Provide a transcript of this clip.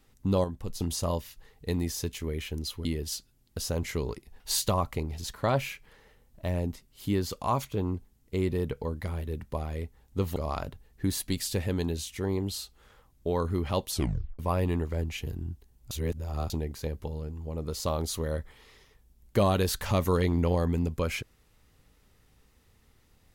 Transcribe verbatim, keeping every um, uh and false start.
Norm puts himself in these situations where he is essentially stalking his crush, and he is often aided or guided by the God who speaks to him in his dreams or who helps him. Divine intervention. As an example in one of the songs where God is covering Norm in the bush.